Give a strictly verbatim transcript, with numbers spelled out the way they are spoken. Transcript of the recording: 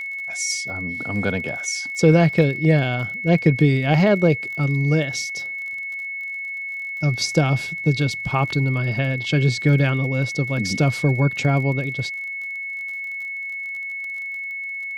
Yes, I'm I'm gonna guess. So that could, yeah, that could be. I had like a list of stuff that just popped into my head. Should I just go down the list of like stuff for work travel that just?